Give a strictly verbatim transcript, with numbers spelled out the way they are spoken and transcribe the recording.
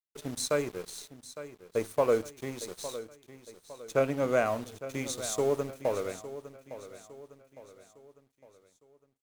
him say this. They followed Jesus. Turning around, Jesus saw them following.